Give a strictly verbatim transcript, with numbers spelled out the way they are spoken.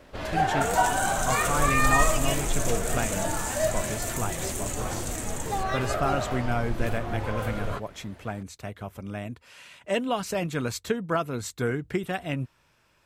Finches are highly knowledgeable playing spotters, flight spotters. But as far as we know, they don't make a living out of watching planes take off and land. In Los Angeles, two brothers do, Peter and